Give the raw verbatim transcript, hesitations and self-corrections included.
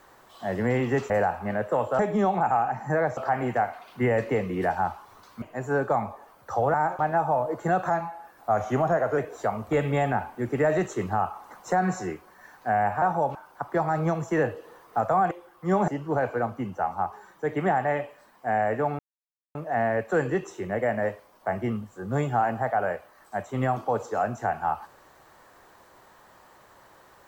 哎，这边一些切啦，免得做生。用啊，那个看你的你的店里啦哈。还是讲头啦，蛮好，一听到看啊，希望大家做上见面啦，尤其你日前哈，暂时诶还好，合并较用心的啊，当然用心度还非常紧张哈。所以今日係咧誒用誒做日前咧嘅咧環境之內哈，大家咧啊盡量保持安全哈。